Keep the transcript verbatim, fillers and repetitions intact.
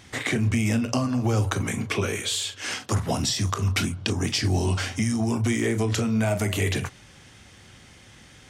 can be an unwelcoming place, but once you complete the ritual, you will be able to navigate it